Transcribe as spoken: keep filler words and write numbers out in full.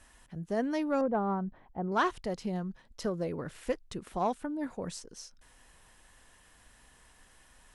And then they rode on and laughed at him till they were fit to fall from their horses.